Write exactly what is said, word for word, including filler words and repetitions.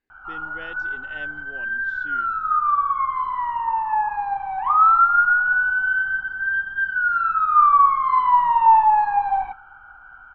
been read in M one soon.